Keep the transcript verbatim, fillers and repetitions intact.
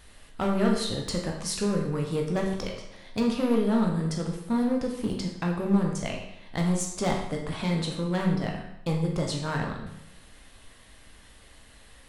Ariosto took up the story where he had left it, and carried it on until the final defeat of Agramante and his death at the hands of Orlando in the desert island.